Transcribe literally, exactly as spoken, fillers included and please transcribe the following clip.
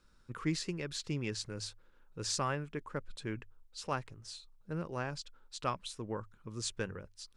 Increasing abstemiousness, the sign of decrepitude, slackens, and at last stops the work of the spinnerets.